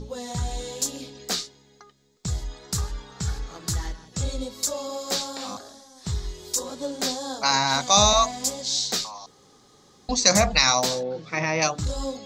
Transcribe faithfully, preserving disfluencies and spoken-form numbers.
way. I'm not in it for for the love. Và có cú self help nào hay hay không?